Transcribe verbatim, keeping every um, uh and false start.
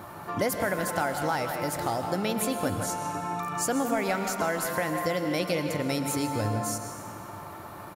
This part of a star's life is called the main sequence. Some of our young stars' friends didn't make it into the main sequence.